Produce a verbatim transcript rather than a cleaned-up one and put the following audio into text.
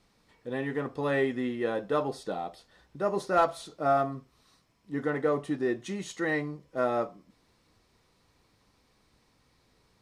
And then you're going to play the uh, double stops. Double stops, um, you're going to go to the G string, uh,